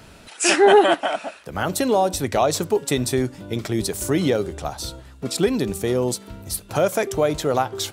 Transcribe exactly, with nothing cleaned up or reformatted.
The mountain lodge the guys have booked into includes a free yoga class, which Lyndon feels is the perfect way to relax